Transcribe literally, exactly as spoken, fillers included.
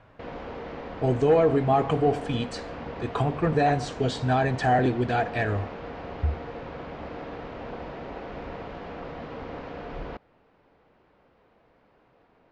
Although a remarkable feat, the concord dance was not entirely without error.